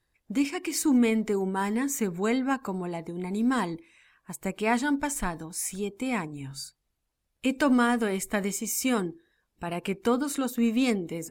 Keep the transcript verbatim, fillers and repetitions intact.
Deja que su mente humana se vuelva como la de un animal hasta que hayan pasado siete años. He tomado esta decisión para que todos los vivientes